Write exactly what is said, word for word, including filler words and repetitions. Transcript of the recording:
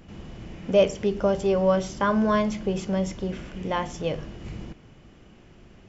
That's because it was someone's Christmas gift last year.